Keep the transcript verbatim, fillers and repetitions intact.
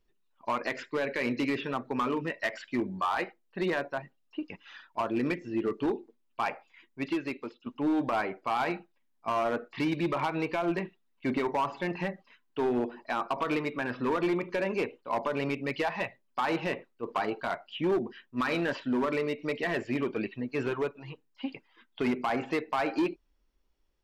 और x square का integration आपको मालूम है एक्स क्यूब बाय थ्री आता है, ठीक है, और limit zero to pi which is equals to two by pi, और थ्री भी बाहर निकाल दे क्योंकि वो कांस्टेंट है, तो upper limit minus lower limit करेंगे तो अपर लिमिट में क्या है पाई है, तो पाई का क्यूब माइनस लोअर लिमिट में क्या है जीरो, तो लिखने की जरूरत नहीं, ठीक है। तो ये पाई से पाई एक